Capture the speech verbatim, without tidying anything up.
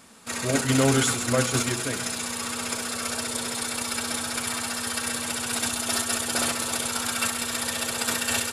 won't be noticed as much as you think.